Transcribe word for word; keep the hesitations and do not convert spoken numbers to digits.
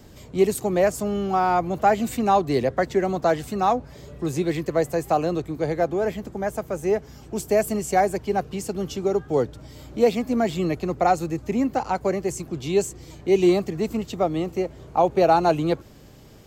e eles começam a montagem final dele. A partir da montagem final, inclusive a gente vai estar instalando aqui um carregador, a gente começa a fazer os testes iniciais aqui na pista do antigo aeroporto. E a gente imagina que no prazo de trinta a quarenta e cinco dias ele entre definitivamente a operar na linha.